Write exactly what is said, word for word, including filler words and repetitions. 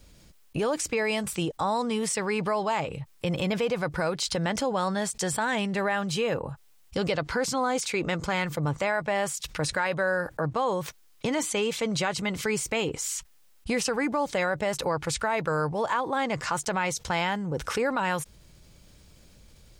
You'll experience the all-new Cerebral Way, an innovative approach to mental wellness designed around you. You'll get a personalized treatment plan from a therapist, prescriber, or both in a safe and judgment-free space. Your Cerebral therapist or prescriber will outline a customized plan with clear milestones